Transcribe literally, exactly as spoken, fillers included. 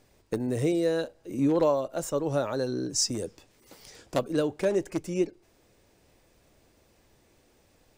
ان هي يرى اثرها على الثياب. طب لو كانت كتير